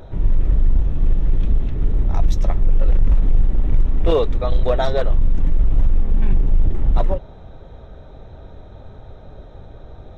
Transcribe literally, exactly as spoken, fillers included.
Abstrak bener. Tuh tukang buah naga no. Hmm. Apa?